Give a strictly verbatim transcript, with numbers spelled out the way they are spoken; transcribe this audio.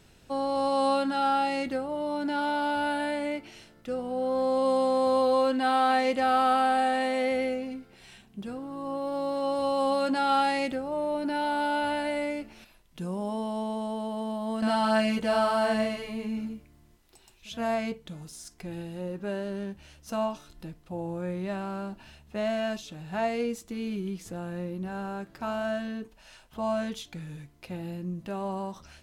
Donai, Donai, Donai, Dai, Donai, Donai, Donai, Dai. Schreit das Käbel, sagt der Poja, Wäsche heißt ich seiner Kalb, Wolsch gekennt doch